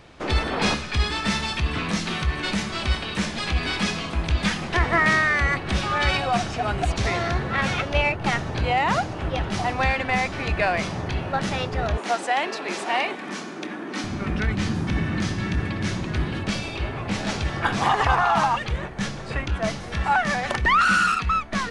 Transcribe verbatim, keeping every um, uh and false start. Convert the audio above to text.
Where are you off to on this trip? Um, America. Yeah? Yep. And where in America are you going? Los Angeles. Los Angeles, hey? Drink. Cheap taxi. Okay.